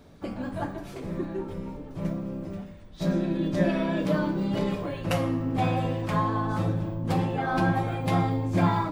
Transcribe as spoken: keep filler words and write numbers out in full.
世界有你会更美好。